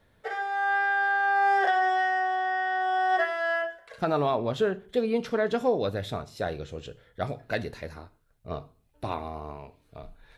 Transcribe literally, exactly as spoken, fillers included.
看到了吗？我是这个音出来之后，我再上下一个手指，然后赶紧抬它啊，梆啊。